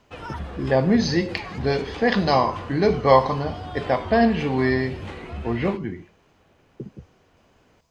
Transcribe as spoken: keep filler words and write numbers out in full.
La musique de Fernand Le Borgne est à peine jouée aujourd'hui.